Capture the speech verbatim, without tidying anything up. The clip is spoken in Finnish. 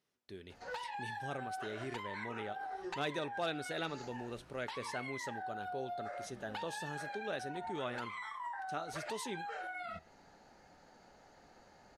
tyyni, niin varmasti ei hirveän monia. Mä oon itse ollut paljon näissä elämäntapamuutosprojekteissa ja muissa mukana ja kouluttanutkin sitä, niin tossahan se tulee se nykyajan, se, siis tosi